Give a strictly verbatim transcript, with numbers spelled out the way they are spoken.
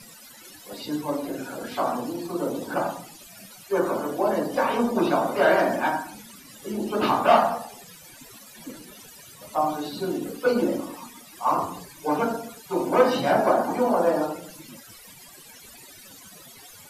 我心说这可是上市公司的女的，这可是国内家喻户晓的电视演员，哎呦，就躺这儿。我当时心里就悲凉啊！我说有多少钱管不用了这个？